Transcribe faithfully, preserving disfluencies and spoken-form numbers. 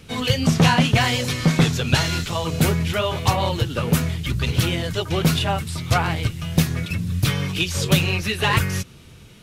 In skies, lives a man called Woodrow all alone. You can hear the woodchops cry. He swings his axe